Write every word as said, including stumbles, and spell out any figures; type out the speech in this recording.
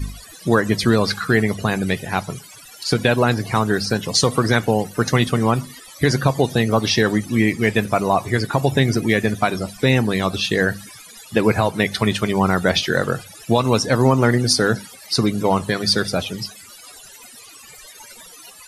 where it gets real is creating a plan to make it happen. So deadlines and calendar are essential. So for example, for twenty twenty-one, here's a couple of things I'll just share. We, we, we identified a lot, but here's a couple of things that we identified as a family I'll just share that would help make twenty twenty-one our best year ever. One was everyone learning to surf so we can go on family surf sessions.